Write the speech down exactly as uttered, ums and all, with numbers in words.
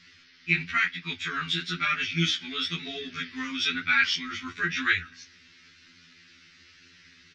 In practical terms, it's about as useful as the mold that grows in a bachelor's refrigerator.